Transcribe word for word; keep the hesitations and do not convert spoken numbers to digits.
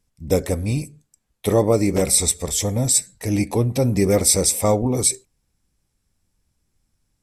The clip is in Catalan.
De camí, troba diverses persones que li conten diverses faules